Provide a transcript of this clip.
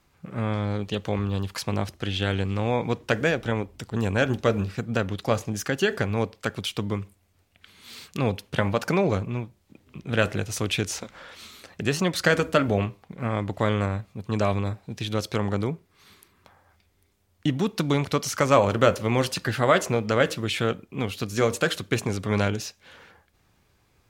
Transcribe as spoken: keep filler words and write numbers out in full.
Я помню, они в «Космонавт» приезжали, но вот тогда я прям вот такой, не, наверное, не пойду, да, будет классная дискотека, но вот так вот, чтобы, ну вот прям воткнуло, ну, вряд ли это случится. И здесь они выпускают этот альбом буквально вот недавно, в две тысячи двадцать первом году, и будто бы им кто-то сказал: ребят, вы можете кайфовать, но давайте вы еще, ну, что-то сделайте так, чтобы песни запоминались.